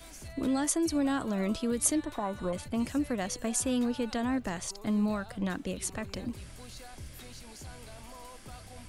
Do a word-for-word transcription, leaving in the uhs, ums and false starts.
When lessons were not learned, he would sympathize with and comfort us by saying we had done our best and more could not be expected.